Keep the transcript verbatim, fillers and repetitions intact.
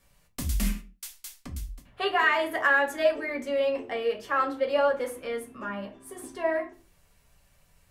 Hey guys, uh, today we're doing a challenge video. This is my sister.